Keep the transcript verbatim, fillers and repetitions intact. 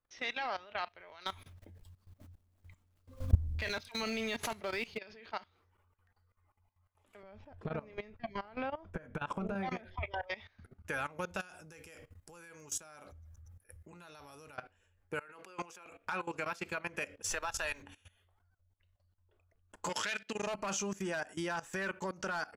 Sí, lavadura, pero bueno. Que no somos niños tan prodigios, hija. ¿Qué pasa? Claro. Rendimiento malo. ¿Te, te das cuenta de que... ¿Te dan cuenta de que pueden usar una lavadora, pero no pueden usar algo que básicamente se basa en coger tu ropa sucia y hacer contra